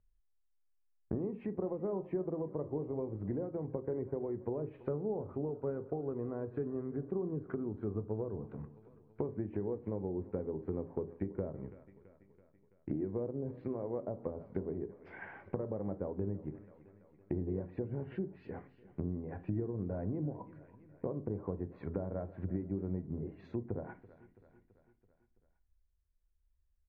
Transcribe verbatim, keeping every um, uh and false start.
Нищий провожал щедрого прохожего взглядом, пока меховой плащ того, хлопая полами на осеннем ветру, не скрылся за поворотом, после чего снова уставился на вход в пекарню. «Иварне снова опаздывает», — пробормотал Бенедикт. «Или я все же ошибся? Нет, ерунда, не мог. Он приходит сюда раз в две дюжины дней с утра».